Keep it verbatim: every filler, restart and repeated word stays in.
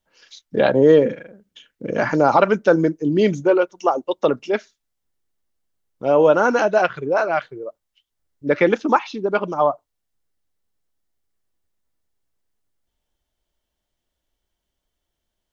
يعني ايه؟ احنا عارف انت الميم- الميمز ده اللي تطلع القطه اللي بتلف. هو انا انا ده اخري، لا انا اخري بقى. لكن لف محشي ده بياخد معاه وقت.